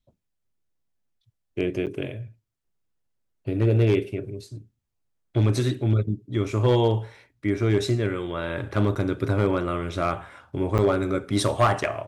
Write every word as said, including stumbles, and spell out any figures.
对对对对，那个那个也挺有意思。我们就是我们有时候，比如说有新的人玩，他们可能不太会玩狼人杀，我们会玩那个比手画脚，